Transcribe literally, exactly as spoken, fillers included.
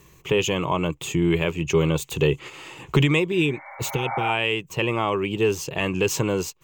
pleasure and honor to have you join us today. Could you maybe start by telling our readers and listeners